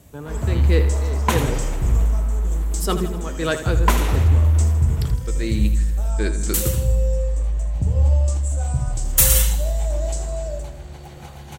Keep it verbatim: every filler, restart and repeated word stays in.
And I think it, it, you know, some people might be like, oh, this is it. But the, the, the